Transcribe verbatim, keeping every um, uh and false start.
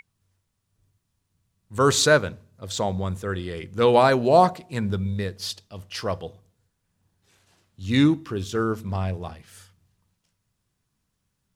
Verse seven of Psalm one thirty-eight, though I walk in the midst of trouble, you preserve my life.